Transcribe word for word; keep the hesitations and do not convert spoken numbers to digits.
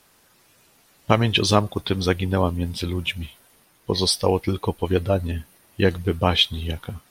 "Pamięć o zamku tym zaginęła między ludźmi, pozostało tylko opowiadanie, jakby baśń jaka."